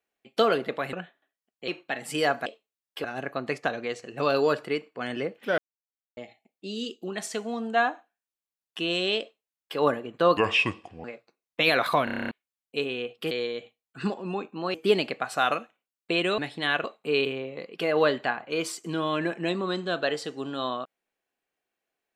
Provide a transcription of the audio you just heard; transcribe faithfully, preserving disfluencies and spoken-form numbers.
todo lo que te puedes decir es parecida para que va a dar contexto a lo que es el lobo de Wall Street, ponele. Claro. Eh, y una segunda que, que bueno, que en todo caso como que pega el bajón. Eh, que muy, muy, muy tiene que pasar, pero imaginar eh, que de vuelta, es no, no, no hay momento, me parece, que uno